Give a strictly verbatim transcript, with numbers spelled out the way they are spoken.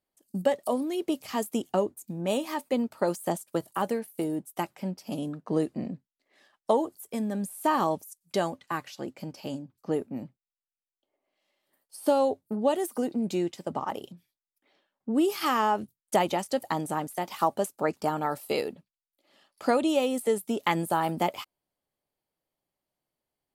but only because the oats may have been processed with other foods that contain gluten. Oats in themselves don't actually contain gluten. So, what does gluten do to the body? We have digestive enzymes that help us break down our food. Protease is the enzyme that